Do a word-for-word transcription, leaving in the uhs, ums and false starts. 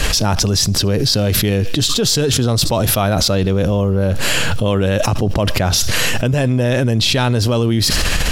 It's hard to listen to it. So if you just just search for us on Spotify, that's how you do it, or uh, or uh, Apple Podcast. And then uh, and then Shan as well, who we